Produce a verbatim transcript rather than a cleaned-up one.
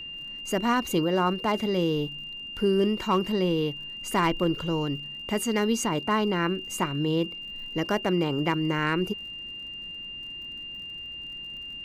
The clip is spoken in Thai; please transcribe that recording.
สภาพสิ่งแวดล้อมใต้ทะเลพื้นท้องทะเลทรายปนโคลนทัศนวิสัยใต้น้ำสามเมตรแล้วก็ตำแหน่งดำน้ำที่